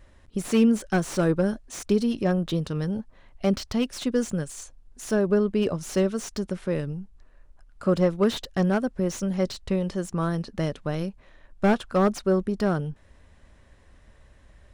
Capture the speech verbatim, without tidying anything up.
He seems a sober, steady young gentleman and takes to business, so will be of service to the firm. Could have wished another person had turned his mind that way, but God's will be done.